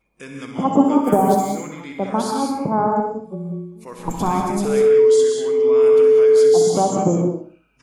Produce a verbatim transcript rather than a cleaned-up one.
In the month of First Thessaloniki persons, for from time to time those who own land or houses sold them,